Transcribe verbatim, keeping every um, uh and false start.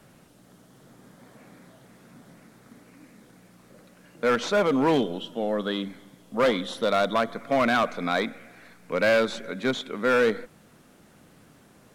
There are seven rules for the race that I'd like to point out tonight, but as just a very